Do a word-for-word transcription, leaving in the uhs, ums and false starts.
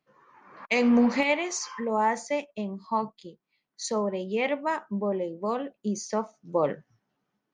En mujeres lo hace en hockey sobre hierba, voleibol y softbol.